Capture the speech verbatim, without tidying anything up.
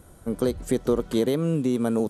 Klik fitur kirim di menu